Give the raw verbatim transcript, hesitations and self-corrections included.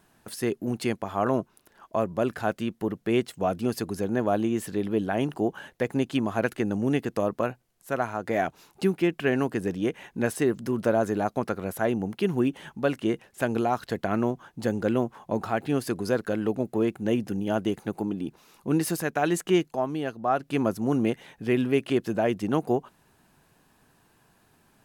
سے اونچے پہاڑوں اور بل کھاتی پرپیچ وادیوں سے گزرنے والی اس ریلوے لائن کو تکنیکی مہارت کے نمونے کے طور پر سراہا گیا، کیونکہ ٹرینوں کے ذریعے نہ صرف دور دراز علاقوں تک رسائی ممکن ہوئی بلکہ سنگلاخ چٹانوں، جنگلوں اور گھاٹیوں سے گزر کر لوگوں کو ایک نئی دنیا دیکھنے کو ملی۔ انیس سو سینتالیس کے ایک قومی اخبار کے مضمون میں ریلوے کے ابتدائی دنوں کو